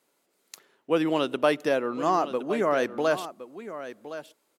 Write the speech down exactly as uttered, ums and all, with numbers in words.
Whether you want to debate that or not, but we are a blessed. But we are a blessed.